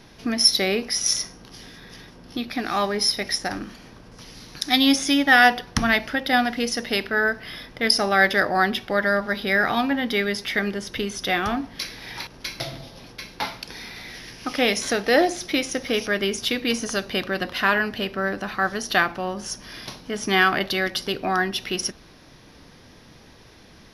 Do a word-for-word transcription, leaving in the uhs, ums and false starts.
mistakes, you can always fix them. And you see that when I put down the piece of paper, there's a larger orange border over here. All I'm going to do is trim this piece down. Okay, so this piece of paper, these two pieces of paper, the pattern paper, the Harvest Apples, is now adhered to the orange piece of